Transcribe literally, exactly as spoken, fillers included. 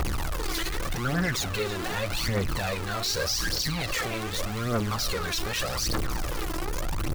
In order to get an accurate diagnosis, see a trained neuromuscular specialist.